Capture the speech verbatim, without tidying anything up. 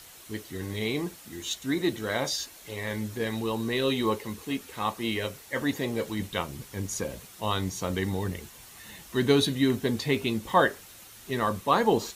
with your name, your street address, and then we'll mail you a complete copy of everything that we've done and said on Sunday morning. For those of you who have been taking part in our Bible